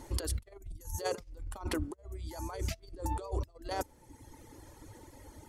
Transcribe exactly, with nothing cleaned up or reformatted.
As scary as that of the contrary, I might be the goat, no left.